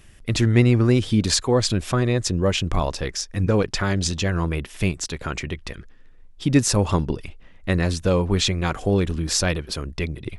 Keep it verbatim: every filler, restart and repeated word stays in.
Interminably, he discoursed on finance and Russian politics, and though at times the general made feints to contradict him, he did so humbly, and as though wishing not wholly to lose sight of his own dignity.